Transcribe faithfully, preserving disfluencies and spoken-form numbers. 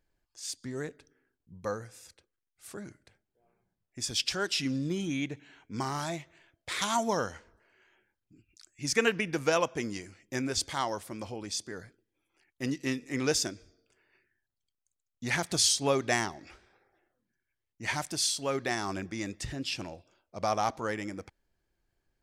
Spirit-birthed fruit. He says, church, you need my power. He's going to be developing you in this power from the Holy Spirit. And, and, and listen, you have to slow down. You have to slow down and be intentional about operating in the power.